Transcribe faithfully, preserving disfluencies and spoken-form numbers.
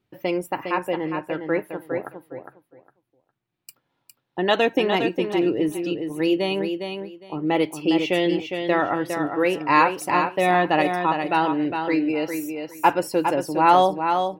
the things that things happen that and happen that they're grateful, that they're grateful for. for. Another thing Another that you thing can do is deep is breathing, breathing or, meditation. or meditation. There are there some are great some apps, apps out there that I talked about, about in previous, previous episodes, episodes as well. As well.